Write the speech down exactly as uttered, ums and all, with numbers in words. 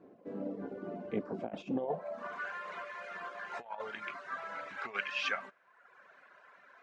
a professional, quality, good show.